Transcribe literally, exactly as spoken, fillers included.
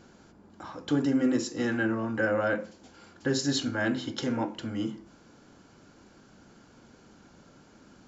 twenty minutes in and around there, right, there's this man, he came up to me.